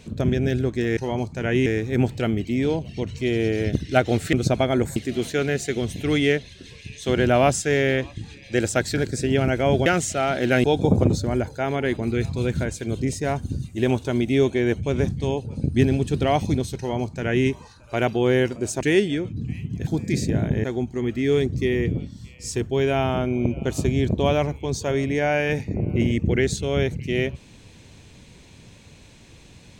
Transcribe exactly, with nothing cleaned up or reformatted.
También es lo que vamos a estar ahí, eh, hemos transmitido, porque la confianza se apagan las instituciones, se construye sobre la base de las acciones que se llevan a cabo con confianza. El año pocos cuando se van las cámaras y cuando esto deja de ser noticia, y le hemos transmitido que después de esto viene mucho trabajo y nosotros vamos a estar ahí para poder desarrollar ello. Es justicia, está comprometido en que se puedan perseguir todas las responsabilidades, y por eso es que